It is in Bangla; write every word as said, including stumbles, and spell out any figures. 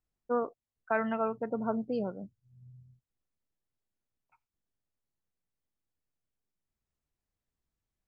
তো কারো না কারোকে তো ভাঙতেই হবে।